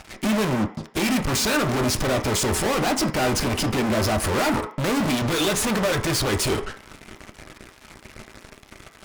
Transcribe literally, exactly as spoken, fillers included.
even eighty percent of what he's put out there so far, that's a guy that's going to keep getting guys out forever. Maybe, but let's think about it this way, too.